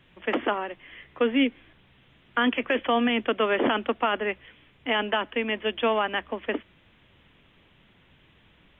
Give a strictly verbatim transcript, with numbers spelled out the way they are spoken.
confessare. Così anche questo momento dove il Santo Padre è andato in mezzo a giovani a confessare